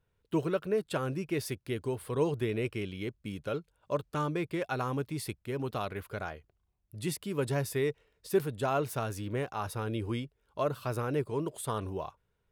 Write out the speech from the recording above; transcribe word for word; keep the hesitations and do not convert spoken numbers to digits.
تغلق نے چاندی کے سکے کو فروغ دینے کے لیے پیتل اور تانبے کے علامتی سکے متعارف کرائے، جس کی وجہ سے صرف جعل سازی میں آسانی ہوئی اور خزانے کو نقصان ہوا۔